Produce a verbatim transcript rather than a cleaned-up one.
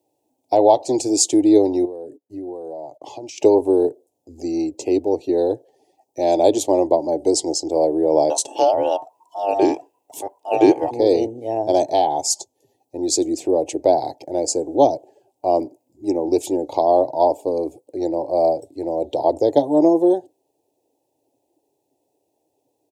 I walked into the studio and you were you were uh, hunched over the table here, and I just went about my business until I realized. Okay, yeah. And I asked, and you said you threw out your back, and I said, what? Um, you know, lifting a car off of you know uh you know a dog that got run over.